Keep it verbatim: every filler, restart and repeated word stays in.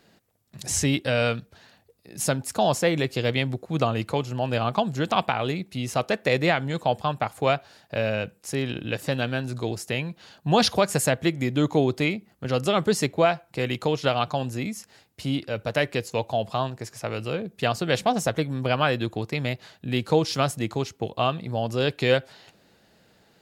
c'est, euh, c'est un petit conseil là, qui revient beaucoup dans les coachs du monde des rencontres. Je veux t'en parler, puis ça va peut-être t'aider à mieux comprendre parfois euh, le phénomène du ghosting. Moi, je crois que ça s'applique des deux côtés, mais je vais te dire un peu c'est quoi que les coachs de rencontres disent, puis euh, peut-être que tu vas comprendre qu'est-ce que ça veut dire. Puis ensuite, bien, je pense que ça s'applique vraiment à les deux côtés, mais les coachs, souvent, c'est des coachs pour hommes. Ils vont dire que